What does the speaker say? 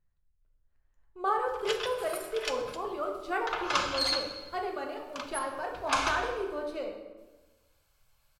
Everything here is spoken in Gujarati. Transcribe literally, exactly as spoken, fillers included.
મારો ક્રિપ્ટોકરન્સી પોર્ટફોલિયો ઝડપથી વધ્યો છે અને મને ઊંચાઈ પર પહોંચાડી દીધો છે.